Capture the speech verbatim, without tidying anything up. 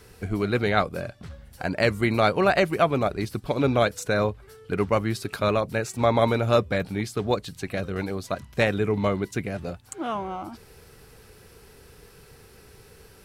who were living out there. And every night, or like every other night, they used to put on a Knight's Tale. Little brother used to curl up next to my mum in her bed and they used to watch it together, and it was like their little moment together. Aww.